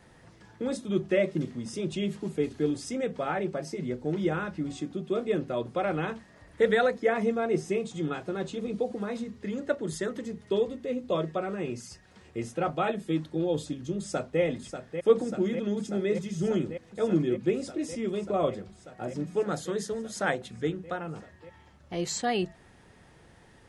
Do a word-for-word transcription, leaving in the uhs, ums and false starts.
Um estudo técnico e científico feito pelo CIMEPAR, em parceria com o I A P e o Instituto Ambiental do Paraná, revela que há remanescente de mata nativa em pouco mais de trinta por cento de todo o território paranaense. Esse trabalho, feito com o auxílio de um satélite, foi concluído no último mês de junho. É um número bem expressivo, hein, Cláudia? As informações são do site Bem Paraná. É isso aí.